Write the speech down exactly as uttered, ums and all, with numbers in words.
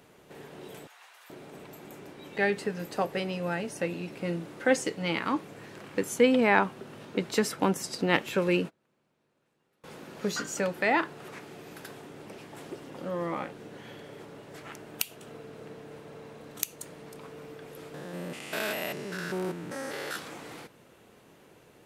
go to the top anyway, so you can press it now, but see how it just wants to naturally push itself out. Alright.